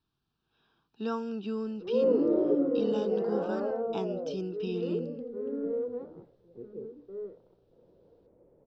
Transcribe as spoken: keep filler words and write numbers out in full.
Leong Yoon Pin, Elangovan, and Tin Pe Lin.